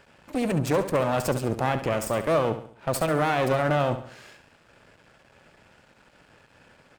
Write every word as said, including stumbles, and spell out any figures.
We even joked about in the last episode of the podcast, like, oh, how's Hunter Rise? I don't know.